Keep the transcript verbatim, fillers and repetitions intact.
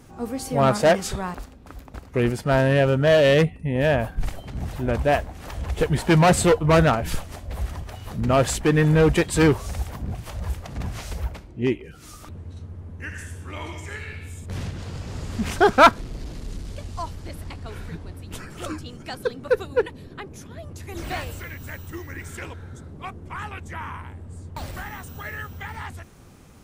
Overseer Martin is right. Bravest man I ever met, eh? Yeah. Like that. Check me spin my sword with my knife. Knife spinning no jitsu. Yeah. Explosions! Get off this echo frequency, you protein guzzling buffoon! I'm trying to convey. That sentence had too many syllables. Apologize! Badass waiter, badass.